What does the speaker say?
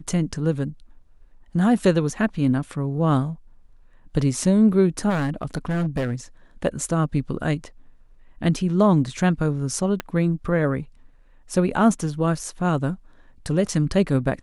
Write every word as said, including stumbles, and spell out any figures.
a tent to live in, and Highfeather was happy enough for a while, but he soon grew tired of the cloudberries that the Star People ate, and he longed to tramp over the solid green prairie, so he asked his wife's father to let him take her back